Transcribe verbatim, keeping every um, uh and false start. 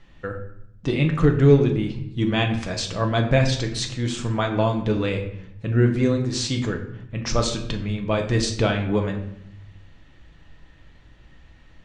The incredulity you manifest are my best excuse for my long delay in revealing the secret entrusted to me by this dying woman.